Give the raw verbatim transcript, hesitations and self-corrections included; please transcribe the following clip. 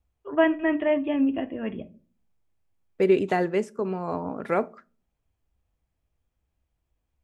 van a entrar ya en mi categoría. Pero, y tal vez como rock.